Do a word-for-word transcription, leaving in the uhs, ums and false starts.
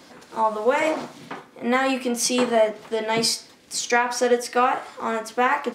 all the way. And now you can see that the nice straps that it's got on its back.